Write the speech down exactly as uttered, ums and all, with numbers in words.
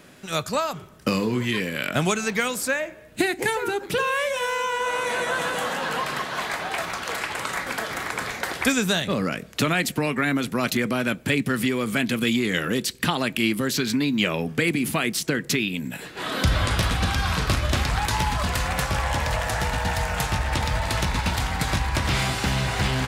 to a club. Oh, yeah. And what do the girls say? Here come the players! Do the thing. All right. Tonight's program is brought to you by the pay-per-view event of the year. It's Colicky versus Nino. Baby Fights thirteen.